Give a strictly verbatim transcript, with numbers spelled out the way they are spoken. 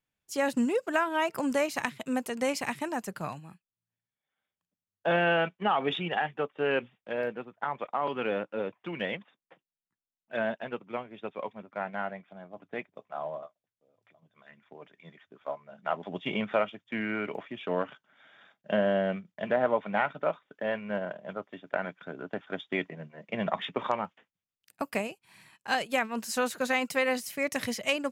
Het is juist nu belangrijk om deze ag- met deze agenda te komen. Uh, nou, we zien eigenlijk dat, uh, uh, dat het aantal ouderen uh, toeneemt. Uh, en dat het belangrijk is dat we ook met elkaar nadenken van... Hey, wat betekent dat nou uh, op lange termijn voor het inrichten van... Uh, nou, bijvoorbeeld je infrastructuur of je zorg. Uh, en daar hebben we over nagedacht. En, uh, en dat is uiteindelijk dat heeft geresulteerd in een, in een actieprogramma. Oké. Okay. Uh, ja, want zoals ik al zei, in tweeduizend veertig is één op